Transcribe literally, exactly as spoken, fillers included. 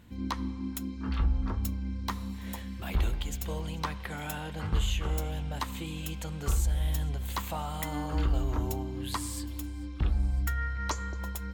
My dog is pulling my car out on the shore, and my feet on the sand that follows.